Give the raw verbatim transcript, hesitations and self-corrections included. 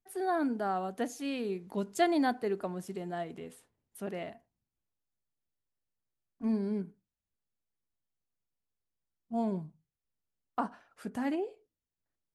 つなんだ。私、ごっちゃになってるかもしれないです。それ。うんうん。うん。あ、二人